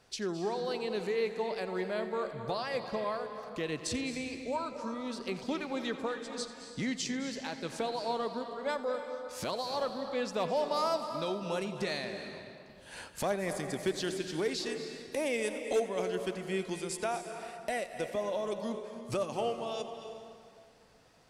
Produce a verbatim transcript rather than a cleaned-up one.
You're rolling in a vehicle, and remember, buy a car, get a T V or a cruise included with your purchase. You choose at the Fella Auto Group. Remember, Fella Auto Group is the home of no money down. Financing to fit your situation and over one hundred fifty vehicles in stock at the Fella Auto Group, the home of